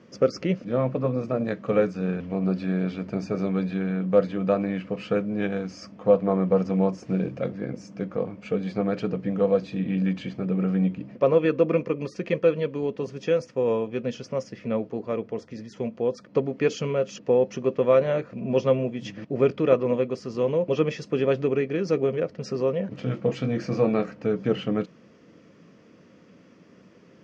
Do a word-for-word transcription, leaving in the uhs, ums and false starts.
Swerski? Ja mam podobne zdanie jak koledzy. Mam nadzieję, że ten sezon będzie bardziej udany niż poprzednie. Skład mamy bardzo mocny, tak więc tylko przychodzić na mecze, dopingować i, i liczyć na dobre wyniki. Panowie, dobrym prognostykiem pewnie było to zwycięstwo w jednej szesnastej finału Pucharu Polski z Wisłą Płock. To był pierwszy mecz po przygotowaniach. Można mówić uwertura do nowego sezonu. Możemy się spodziewać dobrej gry Zagłębia w tym sezonie? Czy w poprzednich sezonach te pierwsze mecze